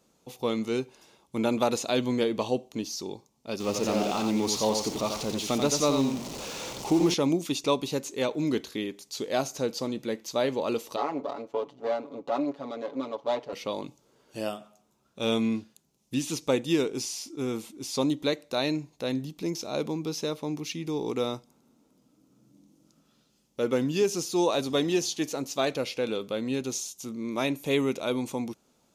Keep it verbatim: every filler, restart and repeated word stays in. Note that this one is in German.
aufräumen will. Und dann war das Album ja überhaupt nicht so. Also was er da mit Animus rausgebracht hat. Ich fand, das war so ein komischer Move. Ich glaube, ich hätte es eher umgedreht. Zuerst halt Sonny Black zwei, wo alle Fragen beantwortet werden. Und dann kann man ja immer noch weiterschauen. Ja. Ähm, wie ist es bei dir? Ist, äh, ist Sonny Black dein, dein Lieblingsalbum bisher von Bushido? Oder? Weil bei mir ist es so, also bei mir steht es an zweiter Stelle. Bei mir das mein Favorite-Album von Bushido